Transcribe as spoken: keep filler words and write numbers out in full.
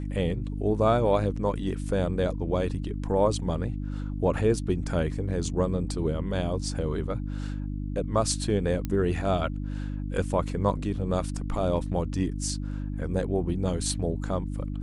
and although I have not yet found out the way to get prize money, what has been taken has run into our mouths. However, it must turn out very hard if I cannot get enough to pay off my debts, and that will be no small comfort.